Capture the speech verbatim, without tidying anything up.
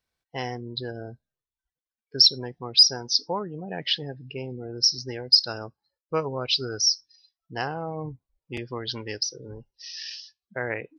and uh, this would make more sense. Or you might actually have a game where this is the art style. But watch this. Now U four is going to be upset with me. Alright,